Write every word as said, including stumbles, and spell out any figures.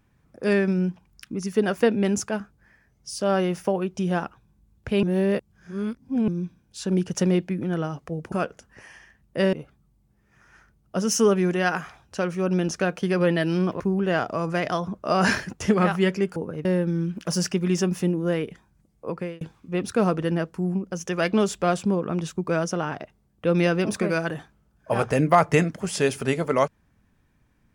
Øhm, hvis I finder fem mennesker, så øh, får I de her penge, mm. Hmm, som I kan tage med i byen eller bruge på koldt. Øh, og så sidder vi jo der, tolv fjorten mennesker, og kigger på hinanden, og pool der, og vejret, og det var ja. virkelig godt. Øhm, og så skal vi ligesom finde ud af, okay, hvem skal hoppe i den her pool? Altså, det var ikke noget spørgsmål, om det skulle gøres eller ej. Det var mere, hvem okay. skal gøre det. Og ja. hvordan var den proces? For det kan vel også